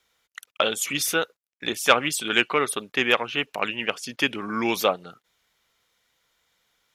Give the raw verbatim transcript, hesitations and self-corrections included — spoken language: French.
En Suisse, les services de l'école sont hébergés par l'université de Lausanne.